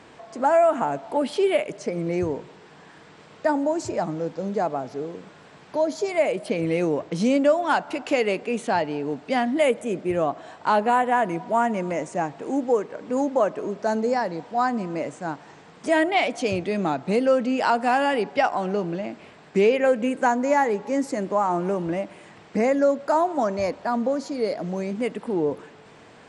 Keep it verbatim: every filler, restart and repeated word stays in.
ကျမတို့ဟာကိုရှိတဲ့အချိန်လေးကိုတန်ဖိုးရှိအောင်လို့သုံးကြပါစို့ကိုရှိတဲ့အချိန်လေးကိုအရင်တုန်းကဖြစ်ခဲ့တဲ့ကိစ္စတွေကိုပြန်လှည့်ကြည့်ပြီးတော့အာဃာတတွေပွားနေမဲ့အစားတူဖို့တူဖို့တူတန်တရားတွေပွားနေမဲ့အစားကြံတဲ့အချိန်အတွင်းမှာဘယ်လိုဒီအာဃာတတွေပျောက်အောင်လုပ်မလဲဘယ်လိုဒီတန်တရားတွေကင်းစင်သွားအောင်လုပ်မလဲဘယ်လိုကောင်းမွန်တဲ့တန်ဖိုးရှိတဲ့အမွေနှစ်တစ်ခုကို